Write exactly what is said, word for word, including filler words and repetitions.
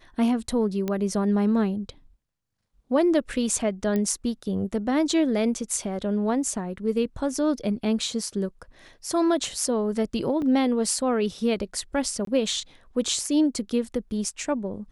I have told you what is on my mind." When the priest had done speaking, the badger leant its head on one side with a puzzled and anxious look, so much so that the old man was sorry he had expressed a wish which seemed to give the beast trouble.